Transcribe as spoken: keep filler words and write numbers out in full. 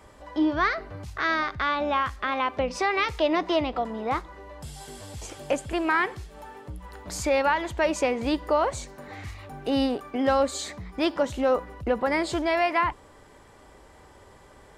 y va a, a, la, a la persona que no tiene comida. Este imán se va a los países ricos y los ricos lo, lo ponen en su nevera.